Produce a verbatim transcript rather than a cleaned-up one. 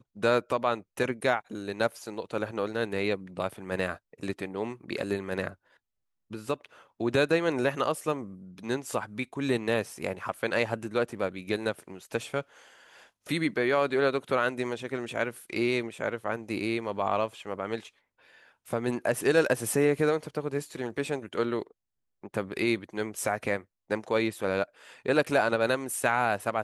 ده طبعا ترجع لنفس النقطة اللي احنا قلنا ان هي بتضعف المناعة، قلة النوم بيقلل المناعة. بالظبط. وده دايما اللي احنا اصلا بننصح بيه كل الناس، يعني حرفيا اي حد دلوقتي بقى بيجي لنا في المستشفى، في بيبقى يقعد يقول يا دكتور عندي مشاكل مش عارف ايه، مش عارف عندي ايه، ما بعرفش ما بعملش. فمن الاسئله الاساسيه كده وانت بتاخد هيستوري من البيشنت بتقول له انت بايه بتنام الساعه كام، بتنام كويس ولا لا؟ يقول لك لا انا بنام الساعه سبعة